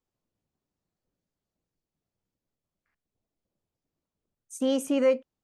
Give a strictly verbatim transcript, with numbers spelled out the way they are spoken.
Sí, sí, de